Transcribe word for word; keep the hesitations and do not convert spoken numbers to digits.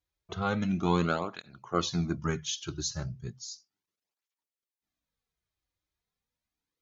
time in going out and crossing the bridge to the sandpits.